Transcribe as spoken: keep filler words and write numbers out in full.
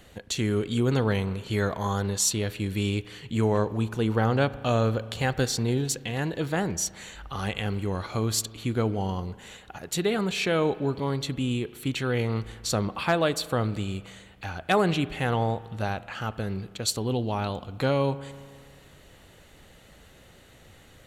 to You in the Ring here on C F U V, your weekly roundup of campus news and events. I am your host, Hugo Wong. Uh, today on the show, we're going to be featuring some highlights from the uh, L N G panel that happened just a little while ago.